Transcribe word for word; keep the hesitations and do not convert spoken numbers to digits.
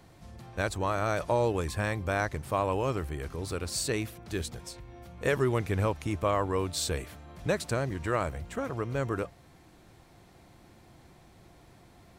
That's why I always hang back and follow other vehicles at a safe distance. Everyone can help keep our roads safe. Next time you're driving, try to remember to